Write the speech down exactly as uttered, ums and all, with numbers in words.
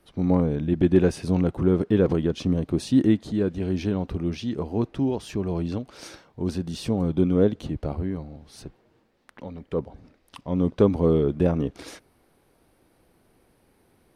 en ce moment les B D La Saison de la Couleuvre et La Brigade Chimérique aussi, et qui a dirigé l'anthologie Retour sur l'horizon aux éditions de Noël, qui est parue en, sept... en octobre, en octobre dernier.